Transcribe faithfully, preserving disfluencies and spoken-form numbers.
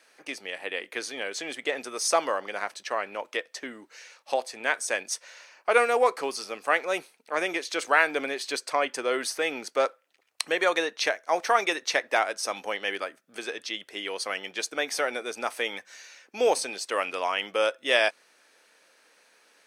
gives me a headache, because, you know, as soon as we get into the summer, I'm going to have to try and not get too hot in that sense. I don't know what causes them, frankly. I think it's just random and it's just tied to those things, but maybe I'll get it checked. I'll try and get it checked out at some point, maybe like visit a G P or something, and just to make certain that there's nothing more sinister underlying, but yeah.